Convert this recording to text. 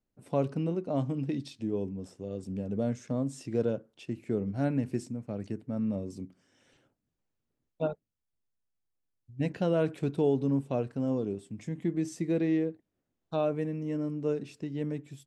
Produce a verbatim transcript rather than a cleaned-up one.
farkındalık anında içiliyor olması lazım. Yani ben şu an sigara çekiyorum. Her nefesini fark etmen lazım. Ya, ne kadar kötü olduğunun farkına varıyorsun. Çünkü bir sigarayı kahvenin yanında işte yemek